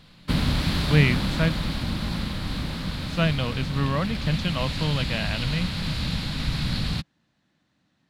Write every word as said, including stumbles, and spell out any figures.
Wait, side, side note, is Rurouni Kenshin also like an anime?